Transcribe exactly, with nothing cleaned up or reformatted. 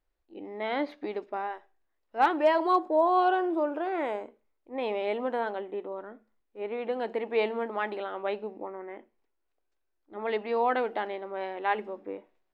என்ன ஸ்பீடுப்பா, அதான் வேகமாக போகிறேன்னு சொல்கிறேன். என்ன இவன் ஹெல்மெட்டை தான் கழட்டிட்டு வரான். சரி விடுங்க, திருப்பி ஹெல்மெட் மாட்டிக்கலாம் பைக்குக்கு போனோன்னே. நம்மளை இப்படி ஓட விட்டானே நம்ம லாலிபாப்பு.